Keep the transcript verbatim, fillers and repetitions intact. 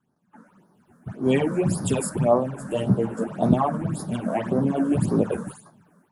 Various chess columns then contain anonymous and acrimonious letters.